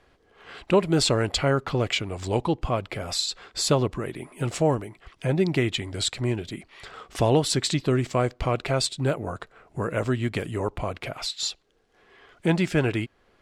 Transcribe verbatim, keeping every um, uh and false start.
Don't miss our entire collection of local podcasts celebrating, informing, and engaging this community. Follow sixty thirty-five Podcast Network wherever you get your podcasts. In Dfinity,